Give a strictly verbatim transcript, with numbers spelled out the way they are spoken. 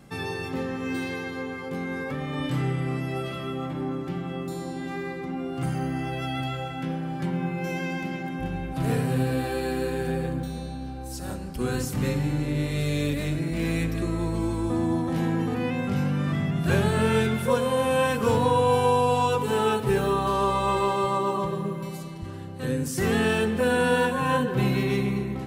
Tu Espíritu, el fuego de Dios, enciende en mí